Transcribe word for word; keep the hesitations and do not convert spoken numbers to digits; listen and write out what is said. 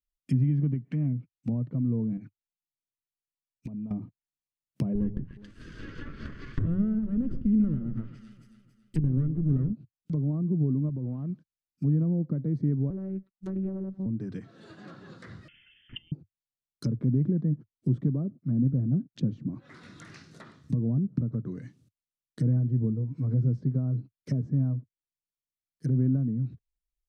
किसी किसी को दिखते हैं, बहुत कम लोग हैं। मन्ना पायलट मैंने स्कीम लगा रहा था कि भगवान को बुलाऊं, भगवान को बोलूंगा भगवान मुझे ना वो कटे सेब वाला एक बढ़िया वाला फोन दे दे, करके देख लेते हैं। उसके बाद मैंने पहना चश्मा, भगवान प्रकट हुए, कह रहे हाँ जी बोलो। मैं कहा सत श्री अकाल, कैसे हैं आप? कह रहे वेला नहीं हूँ।